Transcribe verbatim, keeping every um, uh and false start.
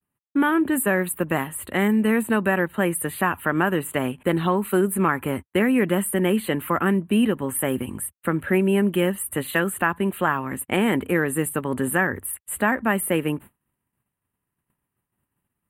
Mom deserves the best, and there's no better place to shop for Mother's Day than Whole Foods Market. They're your destination for unbeatable savings, from premium gifts to show-stopping flowers and irresistible desserts. Start by saving